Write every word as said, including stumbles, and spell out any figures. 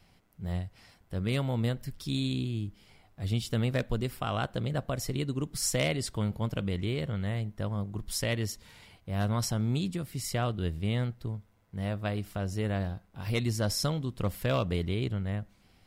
né? Também é um momento que a gente também vai poder falar também da parceria do Grupo Ceres com o Encontro Abelheiro, né? Então, o Grupo Ceres é a nossa mídia oficial do evento, né? Vai fazer a, a realização do Troféu Abelheiro, né?